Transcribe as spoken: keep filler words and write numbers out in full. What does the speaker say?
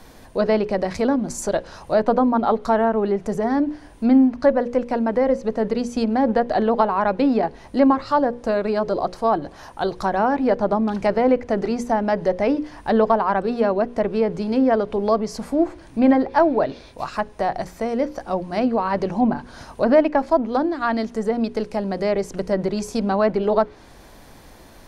وذلك داخل مصر. ويتضمن القرار الالتزام من قبل تلك المدارس بتدريس مادة اللغة العربية لمرحلة رياض الأطفال. القرار يتضمن كذلك تدريس مادتي اللغة العربية والتربية الدينية لطلاب الصفوف من الأول وحتى الثالث أو ما يعادلهما، وذلك فضلا عن التزام تلك المدارس بتدريس مواد اللغة